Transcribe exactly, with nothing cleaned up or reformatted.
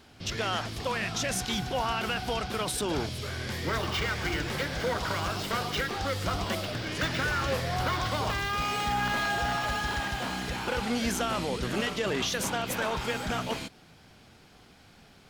To je český pohár ve fourcrossu. World champion in fourcross from Czech Republic, Michal Krokop. První závod v neděli šestnáctého května od